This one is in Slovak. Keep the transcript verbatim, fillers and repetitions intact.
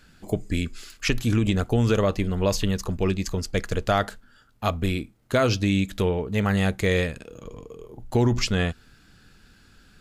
kopí všetkých ľudí na konzervatívnom vlasteneckom politickom spektre tak, aby každý, kto nemá nejaké korupčné